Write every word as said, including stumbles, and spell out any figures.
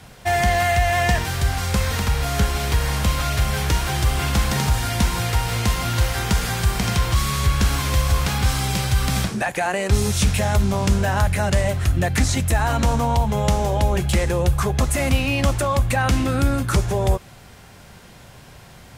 流れる時間の中でなくしたものも多いけど、ここ手にのとかむこと